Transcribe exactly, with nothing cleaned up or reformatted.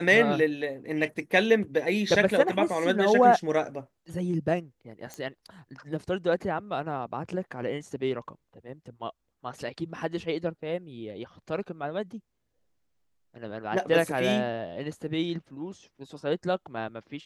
امان اه لل... انك تتكلم باي طب شكل بس او انا تبعت احس معلومات ان باي شكل هو مش مراقبه. زي البنك يعني، اصل يعني نفترض دلوقتي يا عم انا ابعت لك على انستا باي رقم، تمام؟ طب ما ما اصل اكيد محدش هيقدر فاهم ي- يخترق المعلومات دي. انا انا لا بعت لك بس على في انستا باي الفلوس، الفلوس وصلت لك، ما ما فيش